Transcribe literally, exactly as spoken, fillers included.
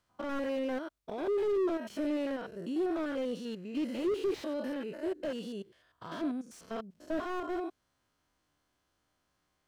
दीयमानैः विविधैः शोधनविकल्पैः अहं स्वभावम्